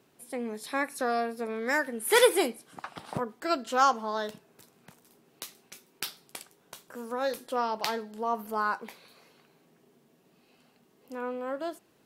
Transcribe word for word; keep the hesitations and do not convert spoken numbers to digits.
The tax dollars of American citizens. Well, good job, Holly. Great job. I love that. Now notice